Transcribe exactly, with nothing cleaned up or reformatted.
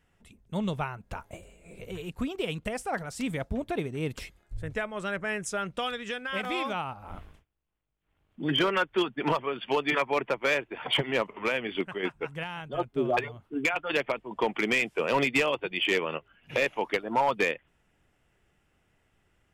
non novanta, e, e quindi è in testa alla classifica. Appunto, arrivederci. Sentiamo cosa ne pensa Antonio Di Gennaro. Evviva! Buongiorno a tutti, ma sfondi una porta aperta, non c'è mica problemi su questo. Grande, no, Antonio. Il gatto gli ha fatto un complimento, è un idiota, dicevano. Epoche, le mode